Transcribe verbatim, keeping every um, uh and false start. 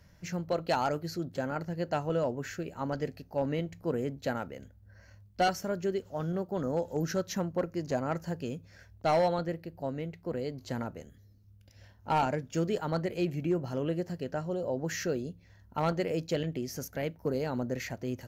সম্পর্কে আরও কিছু জানার থাকে তাহলে অবশ্যই আমাদেরকে কমেন্ট করে জানাবেন। তাছাড়া যদি অন্য কোনো ঔষধ সম্পর্কে জানার থাকে তাও আমাদেরকে কমেন্ট করে জানাবেন। আর যদি আমাদের এই ভিডিও ভালো লেগে থাকে তাহলে অবশ্যই আমাদের এই চ্যানেলটি সাবস্ক্রাইব করে আমাদের সাথেই থাকুন।